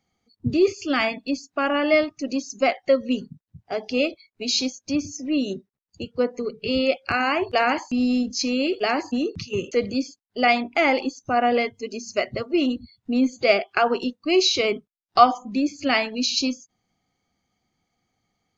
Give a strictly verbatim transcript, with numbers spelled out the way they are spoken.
this line is parallel to this vector V, okay, which is this V equal to A I plus B J plus B K. So this line L is parallel to this vector V, means that our equation of this line, which is